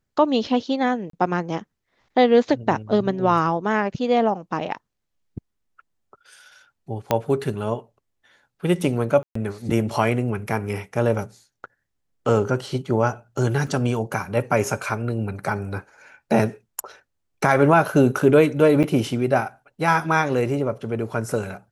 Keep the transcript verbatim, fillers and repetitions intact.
ก็มีแค่ที่นั่นประมาณเนี้ยเลยรู้สึกอืแบบเออมันว้ามวมากที่ได้ลองไปอ่ะโอ้พอพูดถึงแล้วพูดที่จริงมันก็เป็นดีมพอยต์หนึ่งเหมือนกันไงก็เลยแบบเออก็คิดอยู่ว่าเออน่าจะมีโอกาสได้ไปสักครั้งหนึ่งเหมือนกันนะแต่กลายเป็นว่าคือคือด้วยด้วยวิถีชีวิตอะยากมากเลยที่จะแบบจะไปดูคอนเสิร์ตอะ